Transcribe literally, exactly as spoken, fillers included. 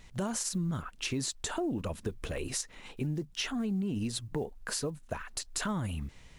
Thus much is told of the place in the Chinese books of that time.